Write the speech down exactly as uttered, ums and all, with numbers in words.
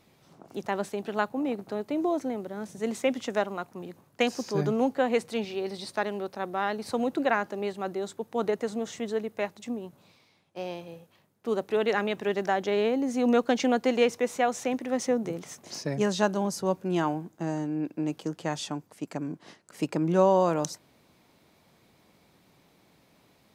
E estava sempre lá comigo. Então, eu tenho boas lembranças. Eles sempre estiveram lá comigo, o tempo Sim. todo. Nunca restringi eles de estarem no meu trabalho. E sou muito grata mesmo a Deus por poder ter os meus filhos ali perto de mim. É, tudo, a, priori, a minha prioridade é eles e o meu cantinho no ateliê especial sempre vai ser o deles. Sim. E eles já dão a sua opinião uh, naquilo que acham que fica, que fica melhor? Ou...